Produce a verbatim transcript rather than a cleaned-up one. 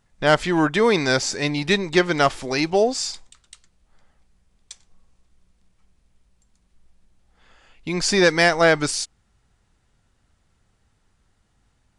Now, if you were doing this and you didn't give enough labels, you can see that MATLAB is